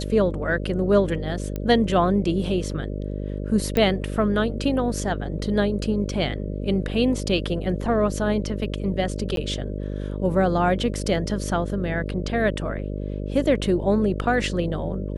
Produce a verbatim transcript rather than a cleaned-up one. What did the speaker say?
field work in the wilderness than John D. Haseman, who spent from nineteen oh seven to nineteen ten in painstaking and thorough scientific investigation over a large extent of South American territory, hitherto only partially known